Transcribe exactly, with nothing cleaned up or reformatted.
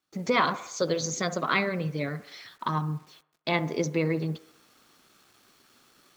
to death. So there's a sense of irony there, um, and is buried in